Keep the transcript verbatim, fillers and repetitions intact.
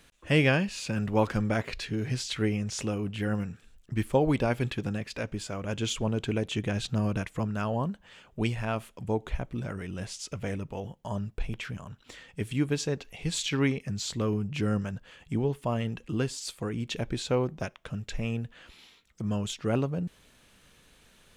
Hey guys, and welcome back to History in Slow German. Before we dive into the next episode, I just wanted to let you guys know that from now on, we have vocabulary lists available on Patreon. If you visit History in Slow German, you will find lists for each episode that contain the most relevant